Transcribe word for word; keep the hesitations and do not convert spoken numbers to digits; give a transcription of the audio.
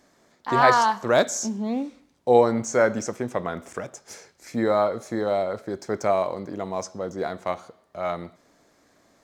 Die ah. heißt Threads mhm. und äh, die ist auf jeden Fall mein Thread für, für, für Twitter und Elon Musk, weil sie einfach ähm,